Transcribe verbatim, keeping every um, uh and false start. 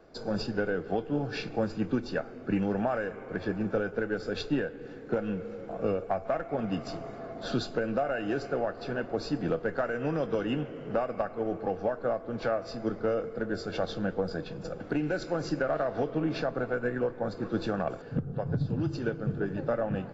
Considere votul și Constituția. Prin urmare, președintele trebuie să știe că în atare condiții suspendarea este o acțiune posibilă, pe care nu ne-o dorim, dar dacă o provoacă, atunci sigur că trebuie să-și asume consecințele. Prin desconsiderarea votului și a prevederilor constituționale. Toate soluțiile pentru evitarea unei